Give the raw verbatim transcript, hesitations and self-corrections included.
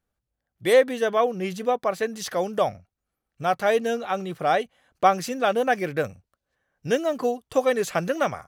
बे बिजाबाव नैजिबा percent discount दं, नाथाय नों आंनिफ्राय बांसिन लानो नागिरदों। नों आंखौ थगायनो सानदों नामा?